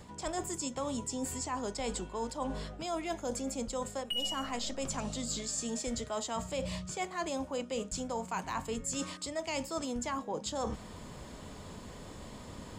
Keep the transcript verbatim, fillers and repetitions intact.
强调自己都已经私下和债主沟通，没有任何金钱纠纷，没想到还是被强制执行限制高消费。现在他连回北京都无法搭飞机，只能改坐廉价火车。